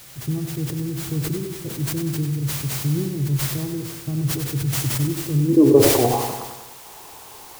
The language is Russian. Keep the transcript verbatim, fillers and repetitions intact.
пятнадцатого экономического кризиса и темпы их распространения застали самых опытных специалистов мира врасплох.